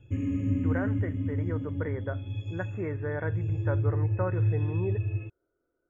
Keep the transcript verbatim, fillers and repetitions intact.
Durante il periodo Breda, la chiesa era adibita a dormitorio femminile